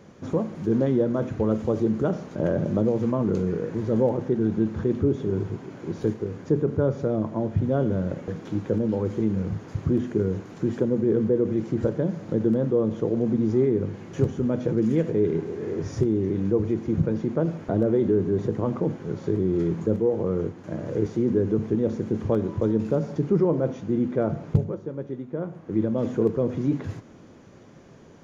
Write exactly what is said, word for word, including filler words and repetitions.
Demain, il y a un match pour la troisième place. Euh, malheureusement, le, nous avons raté de, de très peu ce, cette, cette place en, en finale, euh, qui quand même aurait été une, plus, que, plus qu'un ob- un bel objectif atteint. Mais demain, on doit se remobiliser euh, sur ce match à venir et, et c'est l'objectif principal à la veille de, de cette rencontre. C'est d'abord euh, essayer de, d'obtenir cette trois, troisième place. C'est toujours un match délicat. Pourquoi c'est un match délicat ? Évidemment, sur le plan physique.